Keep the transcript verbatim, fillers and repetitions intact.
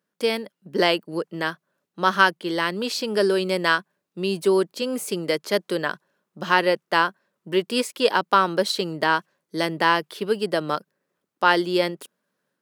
captain ꯕ꯭ꯂꯦꯛꯋꯨꯗꯅ ꯃꯍꯥꯛꯀꯤ ꯂꯥꯟꯃꯤꯁꯤꯡꯒ ꯂꯣꯏꯅꯅ ꯃꯤꯖꯣ ꯆꯤꯡꯁꯤꯡꯗ ꯆꯠꯇꯨꯅ ꯚꯥꯔꯠꯇ ꯕ꯭ꯔꯤꯇꯤꯁꯀꯤ ꯑꯄꯥꯝꯕꯁꯤꯡꯗ ꯂꯥꯟꯗꯥꯈꯤꯕꯒꯤꯗꯃꯛ ꯄꯥꯂꯤꯌꯟ